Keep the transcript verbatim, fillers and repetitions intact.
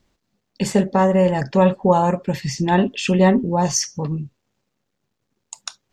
Es el padre del actual jugador profesional Julian Washburn.